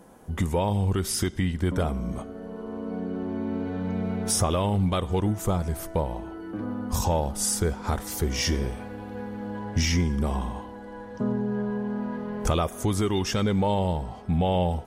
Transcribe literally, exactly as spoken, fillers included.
گوار سپید دم. سلام بر حروف الفبا، خاصه حرف ژ، ژینا. تلفظ روشن ماه، ماه